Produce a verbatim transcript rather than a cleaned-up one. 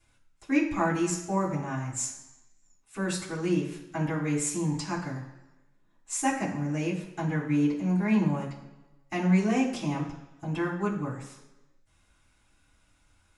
Three parties organize. First Relief under Racine Tucker, Second Relief under Reed and Greenwood, and Relay Camp under Woodworth.